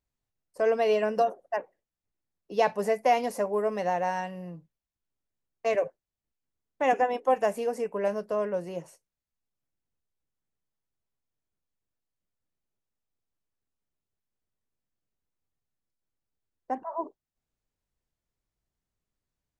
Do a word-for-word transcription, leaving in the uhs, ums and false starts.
Solo me dieron dos. Y ya, pues este año seguro me darán cero. Pero que me importa, sigo circulando todos los días. Tampoco.